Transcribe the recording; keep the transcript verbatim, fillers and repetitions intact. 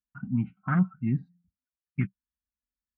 nicht aus ist, gibt